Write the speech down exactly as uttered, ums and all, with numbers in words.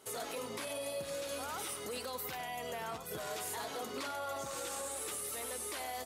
Sucking dick, we gon' find out. Plus, I can blow.